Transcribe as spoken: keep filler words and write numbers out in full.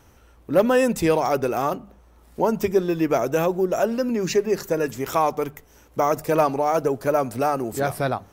ولما ينتهي رعد الآن وانتقل للي بعدها أقول علمني وش اللي اختلج في خاطرك بعد كلام رعد أو كلام فلان وفلان. يا سلام.